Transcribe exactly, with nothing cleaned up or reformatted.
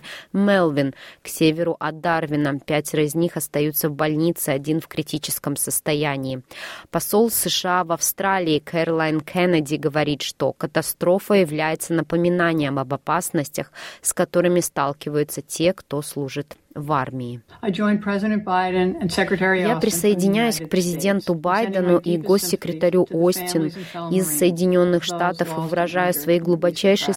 Мелвин к северу от Дарвина. Пятеро из них остаются в больнице, один в критическом состоянии. Посол США в Австралии Кэролайн Кеннеди говорит, что катастрофа является напоминанием об опасностях, с которыми сталкиваются те, кто служит в армии. Я присоединяюсь к президенту Байдену и госсекретарю Остину из Соединенных Штатов и выражаю свои глубочайшие